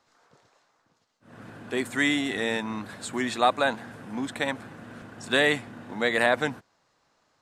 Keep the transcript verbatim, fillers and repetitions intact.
Day three in Swedish Lapland, Moose Camp. Today, we'll make it happen.